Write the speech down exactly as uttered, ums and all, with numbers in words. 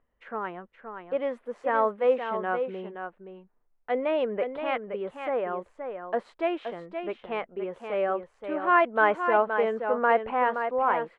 triumph, triumph. It is the salvation, the salvation of, me. of me. A name that, a name can't, that be assailed, can't be assailed, a station, a station that can't be that assailed, can't be assailed to hide myself, to hide myself in from my past, my past life.